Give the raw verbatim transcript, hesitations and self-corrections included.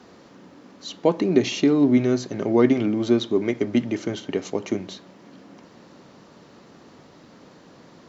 Spotting the shale winners and avoiding the losers will make a big difference to their fortunes